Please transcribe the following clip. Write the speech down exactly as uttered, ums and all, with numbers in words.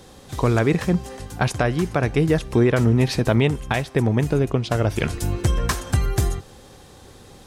con la Virgen hasta allí para que ellas pudieran unirse también a este momento de consagración.